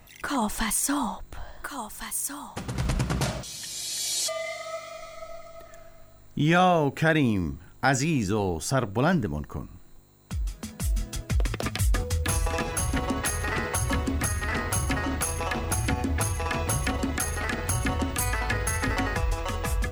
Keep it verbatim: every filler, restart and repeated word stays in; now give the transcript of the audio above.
کافصاب کافصاب یا کریم عزیز و سربلندمان کن.